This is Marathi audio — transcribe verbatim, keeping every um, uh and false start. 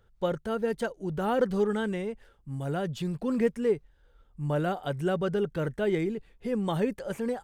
परताव्याच्या उदार धोरणाने मला जिंकून घेतले. मला अदलाबदल करता येईल हे माहित असणे